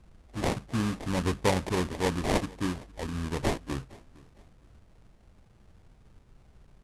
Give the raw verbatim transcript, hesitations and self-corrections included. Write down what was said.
Puisque tu n'avais pas encore le droit de discuter à l'université.